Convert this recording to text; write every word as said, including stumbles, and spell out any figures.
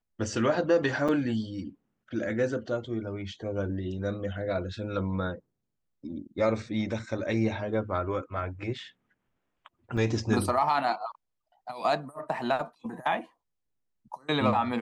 بس الواحد بقى بيحاول ي... في الأجازة بتاعته لو يشتغل ينمي حاجة علشان لما يعرف يدخل أي حاجة مع الوقت مع الجيش ما تسنده. بصراحه انا اوقات بفتح اللابتوب بتاعي، كل اللي مم. بعمله